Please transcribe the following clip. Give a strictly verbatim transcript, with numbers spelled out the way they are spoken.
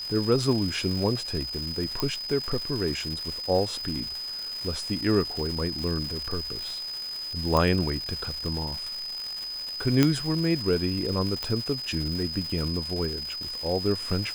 Their resolution once taken, they pushed their preparations with all speed, lest the Iroquois might learn their purpose, and lie in wait to cut them off. Canoes were made ready, and on the tenth of June they began the voyage, with all their French